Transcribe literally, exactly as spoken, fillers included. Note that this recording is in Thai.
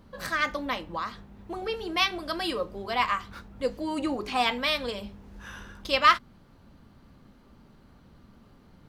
คานตรงไหนวะมึงไม่มีแม่งมึงก็มาอยู่กับกูก็ได้อะเดี๋ยวกูอยู่แทนแม่งเลยโอเคปะ